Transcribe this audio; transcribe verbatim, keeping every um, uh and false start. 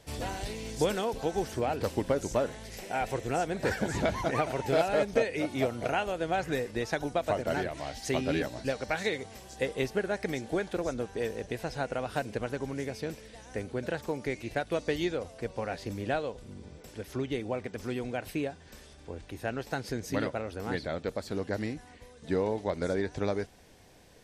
Bueno, poco usual. Esto es culpa de tu padre. Afortunadamente, afortunadamente y, y honrado además de, de esa culpa paternal. Faltaría más, sí, faltaría más. Lo que pasa es que eh, es verdad que me encuentro cuando eh, empiezas a trabajar en temas de comunicación, te encuentras con que quizá tu apellido, que por asimilado te fluye igual que te fluye un García, pues quizá no es tan sencillo bueno, para los demás. Mientras no te pase lo que a mí, yo cuando era director de la B